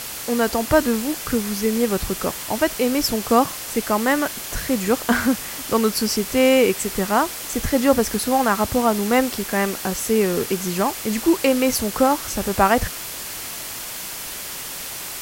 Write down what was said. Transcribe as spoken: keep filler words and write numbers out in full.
on n'attend pas de vous que vous aimiez votre corps. En fait, aimer son corps, c'est quand même très dur dans notre société, et cetera. C'est très dur parce que souvent on a un rapport à nous-mêmes qui est quand même assez euh, exigeant. Et du coup, aimer son corps, ça peut paraître